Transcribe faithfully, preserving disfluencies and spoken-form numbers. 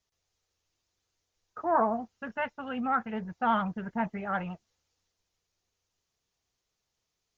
Coral successfully marketed the song to the country audience.